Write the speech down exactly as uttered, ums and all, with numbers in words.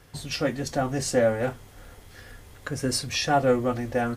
Concentrate just down this area because there's some shadow running down